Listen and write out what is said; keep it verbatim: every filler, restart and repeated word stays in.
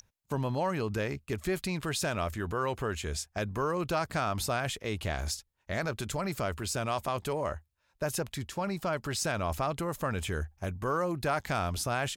For Memorial Day, get fifteen percent off your Burrow purchase at burrow.com slash ACAST and up to twenty-five percent off outdoor. That's up to twenty-five percent off outdoor furniture at burrow.com slash